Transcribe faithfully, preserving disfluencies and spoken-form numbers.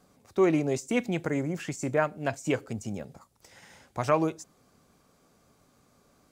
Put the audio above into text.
в той или иной степени проявивший себя на всех континентах. Пожалуй,